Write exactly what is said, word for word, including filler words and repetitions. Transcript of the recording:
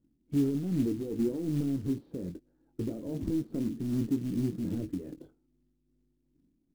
He remembered what the old man had said about offering something he didn't even have yet.